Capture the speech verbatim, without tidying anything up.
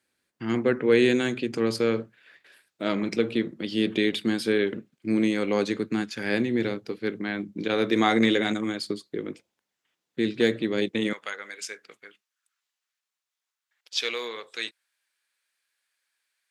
हाँ, बट वही है ना कि थोड़ा-सा अ, मतलब कि ये डेट्स में से हूँ नहीं और लॉजिक उतना अच्छा है नहीं मेरा, तो फिर मैं ज़्यादा दिमाग नहीं लगाना महसूस किया मतलब फ़ील किया कि भाई नहीं हो पाएगा मेरे से तो फिर चलो अब तो ये